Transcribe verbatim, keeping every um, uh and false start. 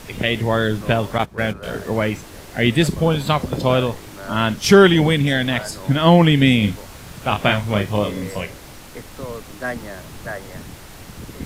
Cage Warriors belt wrapped around your waist. Are you disappointed it's not for the title? And surely a win here next can only mean that bounce away title in the fight.